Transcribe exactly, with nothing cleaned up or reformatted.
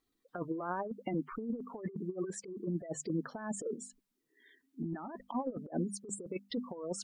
of live and pre-recorded real estate investing classes, not all of them specific to Coral